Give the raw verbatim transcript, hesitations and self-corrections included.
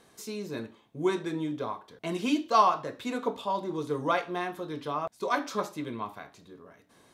season with the new doctor. And he thought that Peter Capaldi was the right man for the job, so I trust Steven Moffat to do the right thing.